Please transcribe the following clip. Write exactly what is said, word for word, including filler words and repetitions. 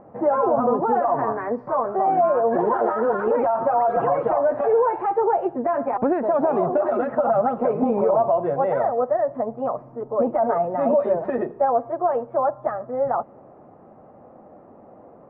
这样我们会很难受，对，我们很难受。你讲笑话就好笑，整个聚会他就会一直这样讲。不是笑笑，你真的有在课堂上可以运用宝典内容？我真的我真的曾经有试过。你讲哪一哪一次？对，我试过一次，我讲就是老师。